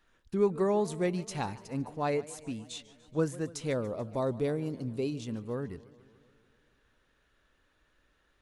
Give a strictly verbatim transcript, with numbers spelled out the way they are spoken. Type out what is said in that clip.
Through a girl's ready tact and quiet speech was the terror of barbarian invasion averted.